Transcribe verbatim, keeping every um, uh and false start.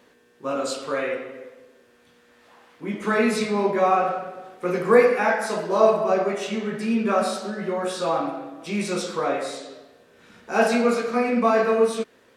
Let us pray. We praise you, O God, for the great acts of love by which you redeemed us through your Son, Jesus Christ. As he was acclaimed by those who